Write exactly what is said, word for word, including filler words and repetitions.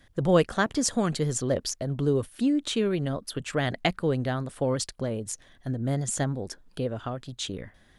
The boy clapped his horn to his lips and blew a few cheery notes which ran echoing down the forest glades, and the men assembled gave a hearty cheer.